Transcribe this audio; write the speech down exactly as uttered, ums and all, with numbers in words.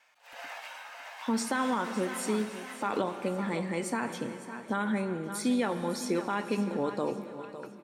學生話佢知伯樂徑係喺沙田，但係唔知有冇小巴經嗰度。